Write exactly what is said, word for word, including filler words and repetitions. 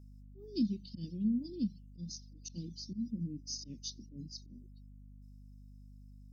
"Why are you carrying money?" asked the tribesman when he had searched the boy's bag.